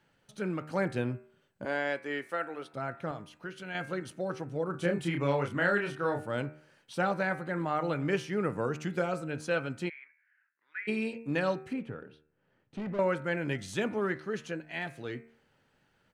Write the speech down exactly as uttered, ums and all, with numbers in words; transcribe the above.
Justin McClinton at the Federalist dot com. Christian athlete and sports reporter Tim Tebow has married his girlfriend, South African model and Miss Universe two thousand seventeen, Lee Nell Peters. Tebow has been an exemplary Christian athlete